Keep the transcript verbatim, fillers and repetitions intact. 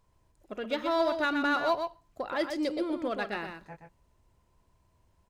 oto jahowo Tamba o ko altine ummuto Dakar